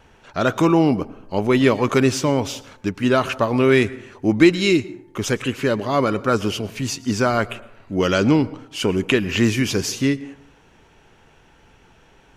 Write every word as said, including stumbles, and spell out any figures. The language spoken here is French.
à la colombe envoyée en reconnaissance depuis l'arche par Noé, au bélier que sacrifiait Abraham à la place de son fils Isaac, ou à l'ânon sur lequel Jésus s'assied,